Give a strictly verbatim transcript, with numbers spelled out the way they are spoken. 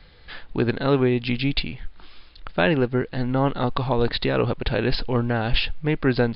with an elevated G G T. Fatty liver and non-alcoholic steatohepatitis, or NASH, may present